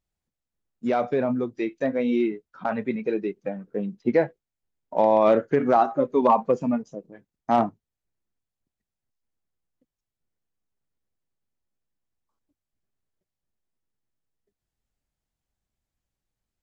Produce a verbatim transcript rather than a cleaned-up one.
या फिर हम लोग देखते हैं कहीं खाने पीने के लिए देखते हैं कहीं, ठीक है। और फिर रात का तो वापस हमारे साथ है। हाँ।